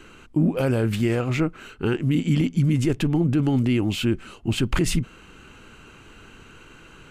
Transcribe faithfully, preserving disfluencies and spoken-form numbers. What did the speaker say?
ou à la Vierge, hein, mais il est immédiatement demandé. On se, on se précipite.